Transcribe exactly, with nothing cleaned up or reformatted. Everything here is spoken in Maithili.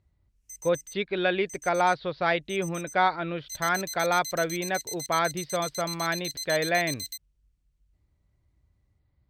कोच्चिक ललित कला सोसायटी हुनका अनुष्ठान कला प्रवीणक उपाधिसँ सम्मानित कयलनि।